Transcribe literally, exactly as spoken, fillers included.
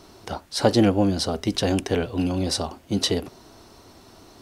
사진을 보면서 D자 형태를 응용해서 인체에